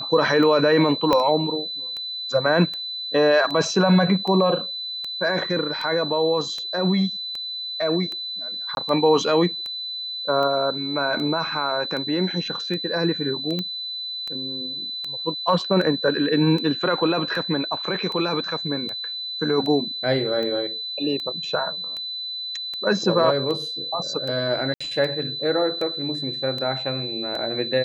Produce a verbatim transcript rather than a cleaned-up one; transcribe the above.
كرة حلوة دايما طول عمره زمان. آه، بس لما جه كولر في اخر حاجة بوظ قوي قوي، يعني حرفيا بوظ قوي. آه، ما ما ح- كان بيمحي شخصية الاهلي في الهجوم. المفروض اصلا انت ال- ال- الفرقة كلها بتخاف من افريقيا، كلها بتخاف منك في الهجوم. ايوه ايوه ايوه. ليه بقى مش عارف. بس ف والله بص، آه، انا شايف ال- ايه رايك طيب في الموسم اللي فات ده؟ عشان انا متضايق